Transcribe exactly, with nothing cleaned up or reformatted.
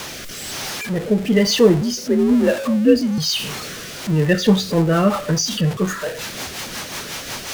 La compilation est disponible en deux éditions, une version standard ainsi qu'un coffret.